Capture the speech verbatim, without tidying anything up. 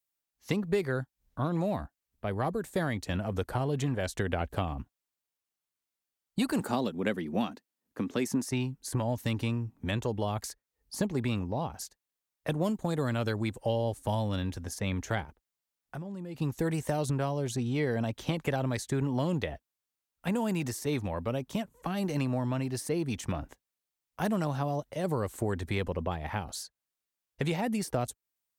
Think Bigger, Earn More by Robert Farrington of the college investor dot com. You can call it whatever you want. Complacency, small thinking, mental blocks, simply being lost. At one point or another, we've all fallen into the same trap. I'm only making thirty thousand dollars a year and I can't get out of my student loan debt. I know I need to save more, but I can't find any more money to save each month. I don't know how I'll ever afford to be able to buy a house. Have you had these thoughts?